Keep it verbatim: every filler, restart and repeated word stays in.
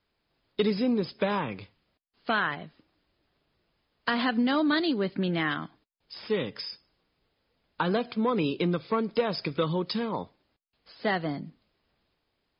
It is in this bag. Five. I have no money with me now. Six. I left money in the front desk of the hotel. Seven.